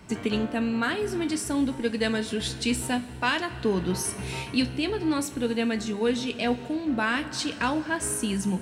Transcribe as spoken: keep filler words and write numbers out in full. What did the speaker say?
e trinta, mais uma edição do programa Justiça para Todos. E o tema do nosso programa de hoje é o combate ao racismo.